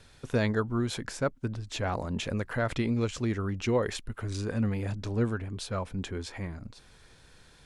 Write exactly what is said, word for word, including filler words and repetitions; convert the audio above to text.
With anger, Bruce accepted the challenge, and the crafty English leader rejoiced because his enemy had delivered himself into his hands.